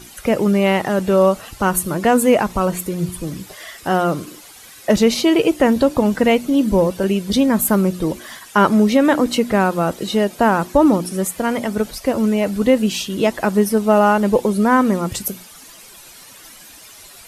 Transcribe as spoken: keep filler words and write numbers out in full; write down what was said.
unie do pásma Gazy a Palestincům. Řešili i tento konkrétní bod lídři na summitu a můžeme očekávat, že ta pomoc ze strany Evropské unie bude vyšší, jak avizovala nebo oznámila